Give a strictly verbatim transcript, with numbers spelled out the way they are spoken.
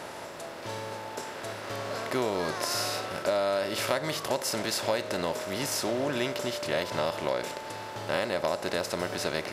Gut. Äh, ich frage mich trotzdem bis heute noch, wieso Link nicht gleich nachläuft. Nein, er wartet erst einmal, bis er weg ist.